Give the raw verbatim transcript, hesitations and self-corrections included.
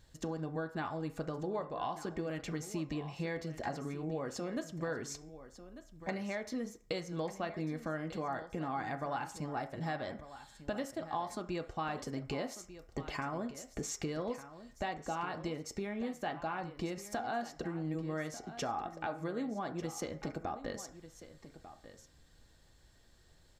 doing the work not only for the Lord, but also doing it to receive the inheritance as a reward. So in this verse, an inheritance is most likely referring to our, you know, our everlasting life in heaven. But this can also be applied to the gifts, the talents, the skills that God, the experience that God gives to us through numerous jobs. I really want you to sit and think about this.